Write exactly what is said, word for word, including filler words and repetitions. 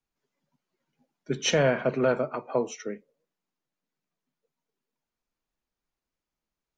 The chair had leather upholstery.